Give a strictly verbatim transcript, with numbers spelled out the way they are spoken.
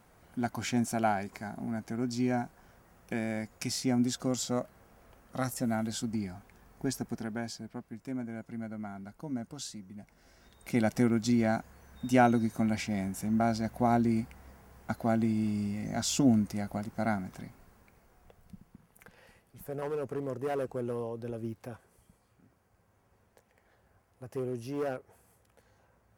la coscienza laica, una teologia eh, che sia un discorso razionale su Dio. Questo potrebbe essere proprio il tema della prima domanda. Com'è possibile che la teologia dialoghi con la scienza? In base a quali, a quali assunti, a quali parametri? Il fenomeno primordiale è quello della vita. La teologia